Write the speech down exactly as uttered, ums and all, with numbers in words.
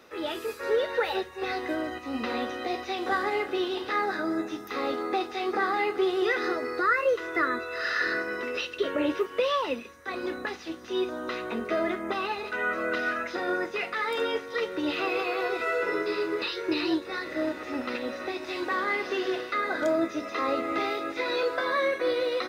I can sleep with. Let's snuggle tonight, bedtime Barbie. I'll hold you tight, bedtime Barbie. Your whole body's soft. Let's get ready for bed. Fun to brush your teeth and go to bed. Close your eyes, sleepyhead. Night, night. Snuggle tonight, bedtime Barbie. I'll hold you tight, bedtime Barbie.